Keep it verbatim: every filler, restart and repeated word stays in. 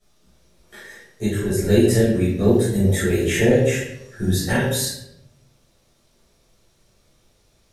It was later rebuilt into a church whose apse